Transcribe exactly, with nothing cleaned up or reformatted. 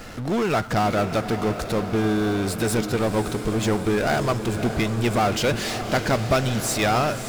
Ogólna kara dla tego, kto by zdezerterował, kto powiedziałby, a ja mam to w dupie, nie walczę. Taka banicja